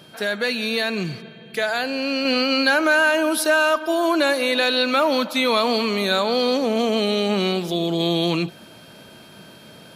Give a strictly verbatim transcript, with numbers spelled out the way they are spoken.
تبين كأنما يساقون إلى الموت وهم ينظرون